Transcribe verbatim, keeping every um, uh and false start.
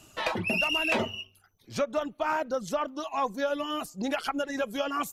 dama ne je donne pas des ordres aux violences ñi nga xam ne dañuy def violence